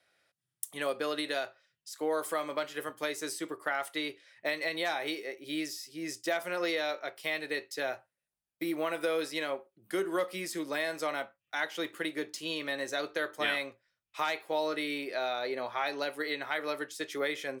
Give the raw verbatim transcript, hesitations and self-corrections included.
you know, ability to score from a bunch of different places, super crafty. And, and yeah, he, he's, he's definitely a, a candidate to be one of those, you know, good rookies who lands on a actually pretty good team and is out there playing yeah. high quality, uh, you know, high leverage in high leverage situations.